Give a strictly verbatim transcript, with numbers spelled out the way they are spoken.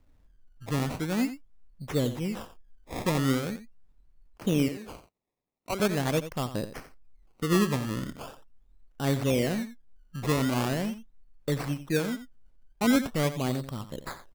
Joshua, Judges, Samuel, Kings, Allegoric Prophets, three volumes, Isaiah, Jeremiah, Ezekiel, and the twelve minor prophets.